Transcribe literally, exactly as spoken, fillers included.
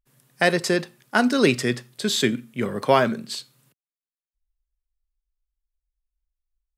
edited and deleted to suit your requirements.